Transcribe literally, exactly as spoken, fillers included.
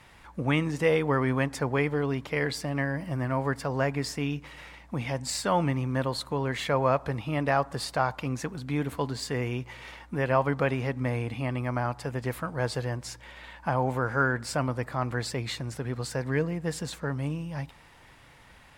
Wednesday, where we went to Waverly Care Center and then over to Legacy. We had so many middle schoolers show up and hand out the stockings. It was beautiful to see that everybody had made, handing them out to the different residents. I overheard some of the conversations that people said, "Really, this is for me?" I